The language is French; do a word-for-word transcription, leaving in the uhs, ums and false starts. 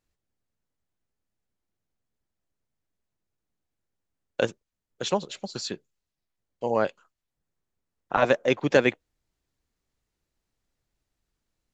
Euh, Je pense, je pense que c'est. Ouais. Avec- écoute, avec